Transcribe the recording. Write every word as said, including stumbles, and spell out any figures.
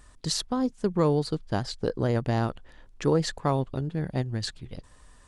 Despite the rolls of dust that lay about, Joyce crawled under and rescued it.